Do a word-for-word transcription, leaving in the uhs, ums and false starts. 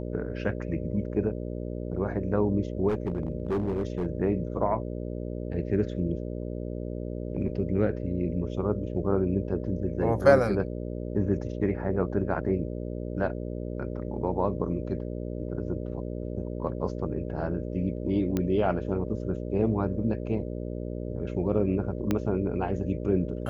شكل جديد كده. الواحد لو مش مواكب الدنيا ماشية ازاي بسرعة هيتهرس في النص. ان انت دلوقتي المؤشرات مش مجرد ان انت بتنزل زي هو زمان فعلا كده تنزل تشتري حاجة وترجع تاني، لا ده انت الموضوع بقى اكبر من كده. انت لازم تفكر اصلا انت هتجيب ايه وليه علشان هتصرف كام وهتجيب لك كام. يعني مش مجرد انك هتقول مثلا انا عايز اجيب برينتر